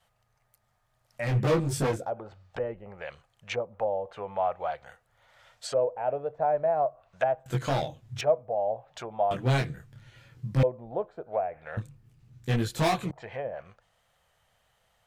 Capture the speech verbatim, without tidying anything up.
And Bowden says, I was begging them, jump ball to Ahmad Wagner. So out of the timeout, that's the call. Jump ball to Ahmad Wagner. Bowden looks at Wagner and is talking to him.